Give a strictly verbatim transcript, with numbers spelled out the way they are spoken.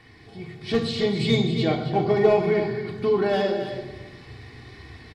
przedsięwzięciach pokojowych, które